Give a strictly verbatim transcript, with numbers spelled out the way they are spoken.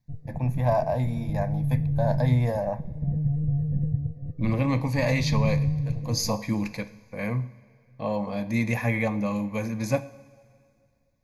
يكون فيها أي يعني فك... آه، أي من غير ما يكون فيها اي شوائب، القصه بيور كده، فاهم؟ اه، ما دي دي حاجه جامده أوي، بس بالذات